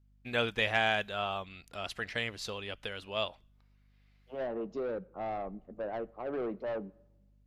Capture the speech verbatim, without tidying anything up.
know that they had um, a spring training facility up there as well. Yeah, they did. Um, but I, I really dug